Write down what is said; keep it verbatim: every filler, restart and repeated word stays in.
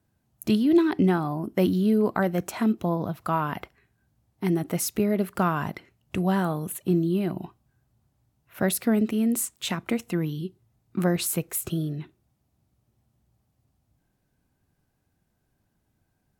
Do you not know that you are the temple of God, and that the Spirit of God dwells in you? First Corinthians chapter three, verse sixteen.